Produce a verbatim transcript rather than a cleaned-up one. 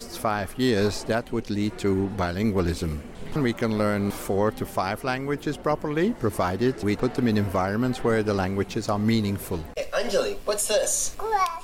five years, that would lead to bilingualism. We can learn four to five languages properly, provided we put them in environments where the languages are meaningful. Hey, Anjali, what's this?